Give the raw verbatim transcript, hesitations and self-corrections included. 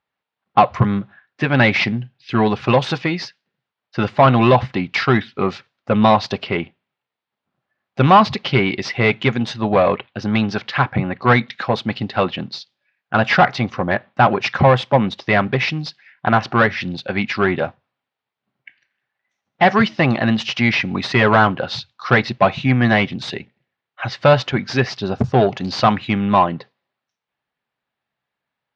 up from divination through all the philosophies to the final lofty truth of the master key. The master key is here given to the world as a means of tapping the great cosmic intelligence and attracting from it that which corresponds to the ambitions and aspirations of each reader. Everything and institution we see around us, created by human agency, has first to exist as a thought in some human mind.